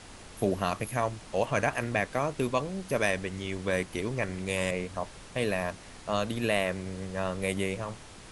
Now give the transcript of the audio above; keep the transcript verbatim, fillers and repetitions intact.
phù hợp hay không. Ủa hồi đó anh bà có tư vấn cho bà về nhiều về kiểu ngành nghề học hay là ờ, đi làm ờ, nghề gì không?